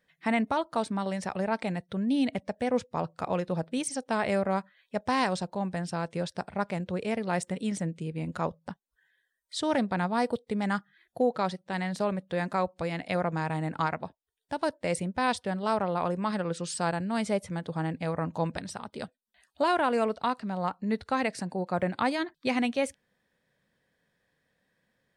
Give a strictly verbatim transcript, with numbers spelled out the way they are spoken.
Hänen palkkausmallinsa oli rakennettu niin, että peruspalkka oli tuhatviisisataa euroa ja pääosa kompensaatiosta rakentui erilaisten insentiivien kautta. Suurimpana vaikuttimena kuukausittainen solmittujen kauppojen euromääräinen arvo. Tavoitteisiin päästyen Lauralla oli mahdollisuus saada noin seitsemäntuhatta euron kompensaatio. Laura oli ollut Acmella nyt kahdeksan kuukauden ajan ja hänen kes-